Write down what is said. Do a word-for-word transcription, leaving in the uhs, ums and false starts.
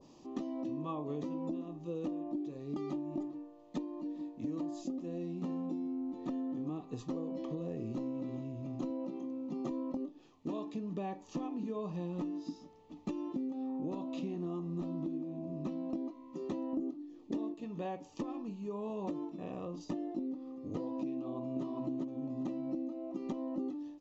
Tomorrow's another day. You'll stay, we might as well play. Walking back from your house, walking on the moon. Walking back from your house, walking on the moon.